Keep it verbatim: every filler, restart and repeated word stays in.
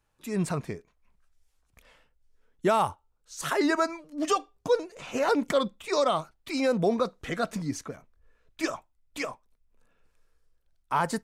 뛴 상태. 야, 살려면 무조건 해안가로 뛰어라. 뛰면 뭔가 배 같은 게 있을 거야. 뛰어, 뛰어. 아주